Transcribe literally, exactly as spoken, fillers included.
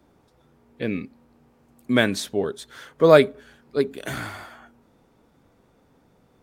in men's sports. But like, like